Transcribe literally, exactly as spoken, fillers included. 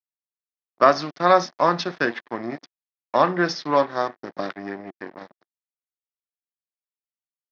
و زودتر از آنچه فکر کنید، آن رستوران هم به بقیه می‌پیوندد.